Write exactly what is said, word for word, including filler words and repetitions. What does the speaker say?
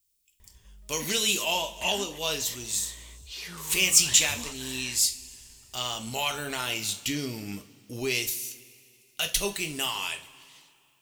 But really, all all it was was fancy Japanese, uh, modernized Doom with a token nod